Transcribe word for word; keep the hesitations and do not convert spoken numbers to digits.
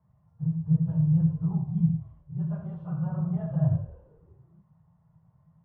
Styczeń jest drugi, dwudziesta pierwsza zero jeden.